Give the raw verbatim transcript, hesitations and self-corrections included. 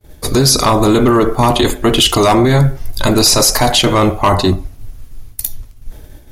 These are the Liberal Party of British Columbia and the Saskatchewan Party.